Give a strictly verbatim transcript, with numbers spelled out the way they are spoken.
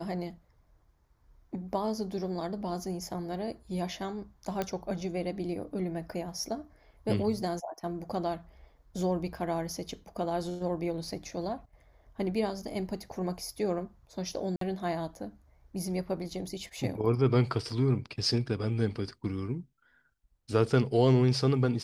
Hani bazı durumlarda bazı insanlara yaşam daha çok acı verebiliyor ölüme kıyasla. Ve Hı. o yüzden zaten bu kadar zor bir kararı seçip bu kadar zor bir yolu seçiyorlar. Hani biraz da empati kurmak istiyorum. Sonuçta onların hayatı. Bizim yapabileceğimiz hiçbir şey Bu yok. arada ben katılıyorum. Kesinlikle ben de empati kuruyorum. Zaten o an o insanı ben